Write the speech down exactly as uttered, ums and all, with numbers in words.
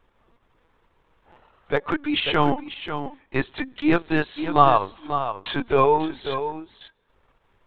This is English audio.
that could be shown, could be shown is to give this give love, this love to those, those